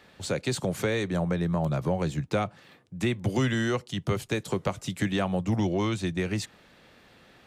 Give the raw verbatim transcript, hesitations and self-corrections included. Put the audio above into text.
Pour ça, qu'est-ce qu'on fait? Eh bien, on met les mains en avant. Résultat, des brûlures qui peuvent être particulièrement douloureuses et des risques